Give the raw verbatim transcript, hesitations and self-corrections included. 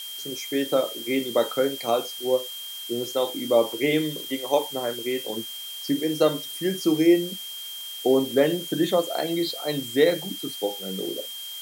müssen später reden über Köln, Karlsruhe. Wir müssen auch über Bremen gegen Hoffenheim reden und es gibt insgesamt viel zu reden. Und wenn, für dich war es eigentlich ein sehr gutes Wochenende, oder?